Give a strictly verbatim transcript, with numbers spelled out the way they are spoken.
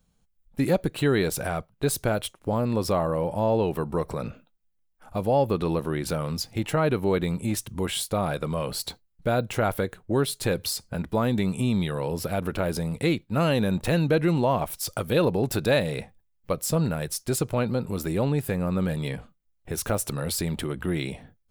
The Epicurious app dispatched Juan Lazaro all over Brooklyn. Of all the delivery zones, he tried avoiding East Bush-Stuye the most. Bad traffic, worse tips, and blinding e-murals advertising eight, nine, and ten-bedroom lofts available today. But some nights, disappointment was the only thing on the menu. His customers seemed to agree.